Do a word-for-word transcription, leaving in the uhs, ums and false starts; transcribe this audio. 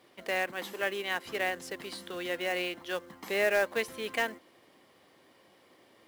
Terme sulla linea Firenze, Pistoia, Viareggio. Per questi cantieri